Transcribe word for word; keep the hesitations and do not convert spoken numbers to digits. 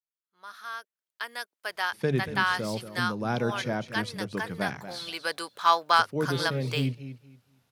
Mahak anakpada fitted himself in the latter chapters of the book of Acts. Before the Sanhedrin